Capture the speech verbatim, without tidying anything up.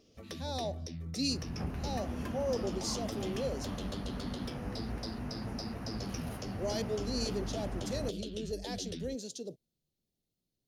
how deep, how horrible the suffering is. Where I believe in chapter ten of Hebrews, it actually brings us to the